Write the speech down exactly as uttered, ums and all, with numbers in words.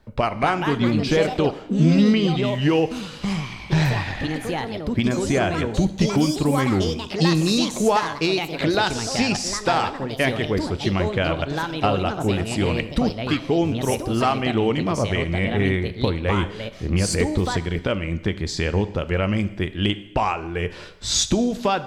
Parlando di un certo Miglio finanziario, finanziario, tutti contro Meloni, iniqua e classista, e anche questo ci mancava alla collezione, tutti contro la Meloni, ma va bene. E poi lei mi ha detto segretamente che si è rotta veramente le palle, stufa